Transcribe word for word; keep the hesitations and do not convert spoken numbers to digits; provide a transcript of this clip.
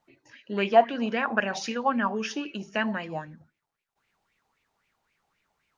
Lehiatu dira Brasilgo nagusi izan nahian.